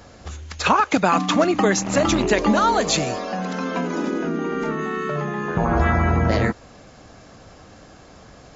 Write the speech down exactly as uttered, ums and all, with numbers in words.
Talk about twenty-first century technology. Better.